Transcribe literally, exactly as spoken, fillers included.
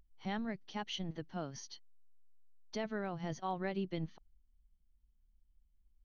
Hamrick captioned the post. Devereaux has already been